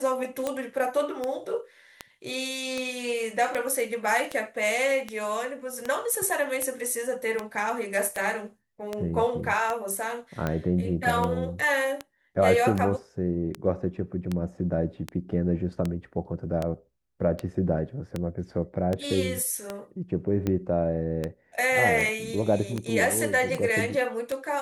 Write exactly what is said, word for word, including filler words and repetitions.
resolve tudo para todo mundo. E dá para você ir de bike, a pé, de ônibus. Não necessariamente você precisa ter um carro e gastar um- com, Sim, com um sim. carro, sabe? Ah, entendi. Então, Então, é. eu E aí acho eu que acabo. você gosta tipo de uma cidade pequena justamente por conta da praticidade. Você é uma pessoa prática e, Isso. e tipo evita é, ah, É, lugares muito e, e a longe. cidade Gosta grande de. é muito